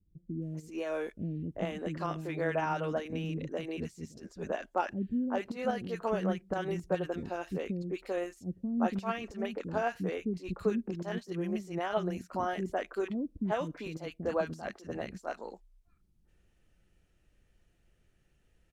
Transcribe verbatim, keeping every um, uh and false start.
S E O and they can't figure it out, or they need they need assistance with it. But I do like your comment, like done is better than perfect, because by trying to make it perfect, you could potentially be missing out on these clients that could help you take the website to the next level.